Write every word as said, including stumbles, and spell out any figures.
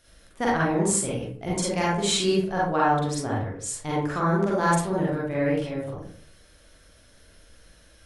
the iron safe and took out the sheaf of Wilder's letters and conned the last one over very carefully.